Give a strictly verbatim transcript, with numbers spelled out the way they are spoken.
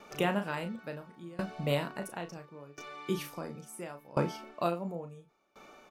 Gerne rein, wenn auch ihr mehr als Alltag wollt. Ich freue mich sehr auf euch. Eure Moni.